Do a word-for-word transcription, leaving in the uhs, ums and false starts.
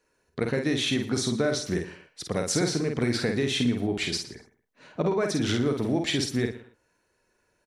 проходящие в государстве с процессами, происходящими в обществе. Обыватель живет в обществе,